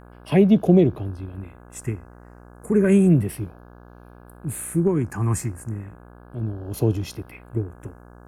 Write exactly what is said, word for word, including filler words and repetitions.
入り込める感じがねしてこれがいいんですよ。すごい楽しいですね。あの操縦しててローと